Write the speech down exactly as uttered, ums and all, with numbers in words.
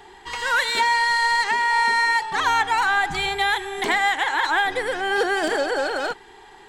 주에 떨어지는 해는